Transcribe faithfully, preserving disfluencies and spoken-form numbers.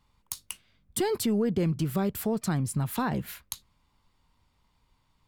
twenty wey dem divide four times na five.